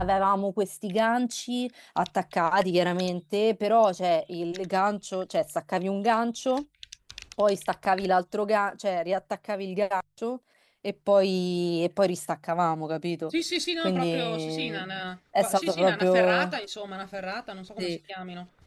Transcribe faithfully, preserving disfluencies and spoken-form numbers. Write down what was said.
Avevamo questi ganci attaccati chiaramente, però cioè il gancio, cioè staccavi un gancio, poi staccavi l'altro gancio, cioè riattaccavi il gancio e poi, e poi ristaccavamo, capito? Sì, sì, sì, no, proprio, sì, sì, Quindi una, una- è qua- sì, stato sì, una, una proprio... ferrata, insomma, una ferrata, non so come si Sì. chiamino.